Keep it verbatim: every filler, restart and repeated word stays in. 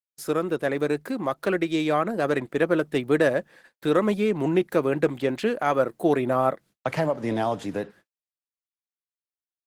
சிறந்த தலைவருக்கு மக்களிடையேயான அவரின் பிரபலத்தை விட திறமையே முன்னிற்க வேண்டும் என்று அவர் கூறினார். I came up with the analogy that